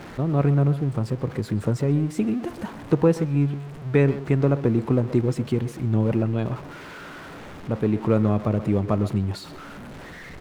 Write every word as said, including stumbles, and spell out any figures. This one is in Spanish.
¿no? No arruinaron su infancia porque su infancia ahí sigue intacta. Tú puedes seguir ver, viendo la película antigua si quieres y no ver la nueva. La película nueva para ti van para los niños.